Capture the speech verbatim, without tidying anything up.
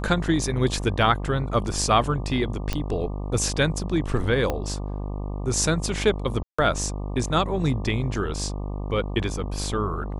countries in which the doctrine of the sovereignty of the people ostensibly prevails, the censorship of the press is not only dangerous, but it is absurd.